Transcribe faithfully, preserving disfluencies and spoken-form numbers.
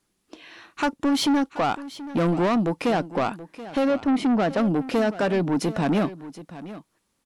학부 신학과, 연구원 목회학과, 해외통신과정 목회학과를 모집하며